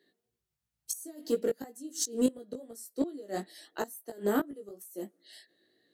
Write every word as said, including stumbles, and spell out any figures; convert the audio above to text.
Всякий, проходивший мимо дома столяра, останавливался,